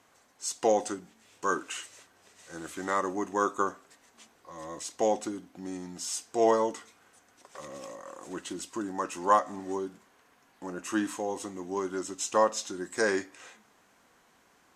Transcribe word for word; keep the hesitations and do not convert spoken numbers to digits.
spalted birch. And if you're not a woodworker, uh, spalted means spoiled, uh, which is pretty much rotten wood. When a tree falls in the wood, as it starts to decay,